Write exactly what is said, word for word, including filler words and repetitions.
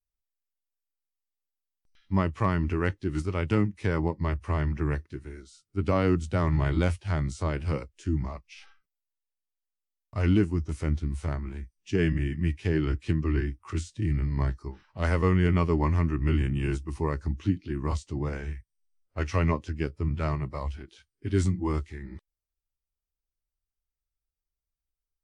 My prime directive is that I don't care what my prime directive is. The diodes down my left-hand side hurt too much. I live with the Fenton family. Jamie, Michaela, Kimberly, Christine, and Michael. I have only another one hundred million years before I completely rust away. I try not to get them down about it. It isn't working.